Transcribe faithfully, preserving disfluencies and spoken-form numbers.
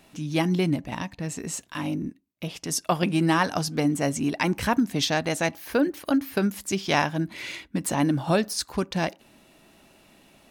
Die Jan Linneberg, das ist ein echtes Original aus Bensersiel. Ein Krabbenfischer, der seit fünfundfünfzig Jahren mit seinem Holzkutter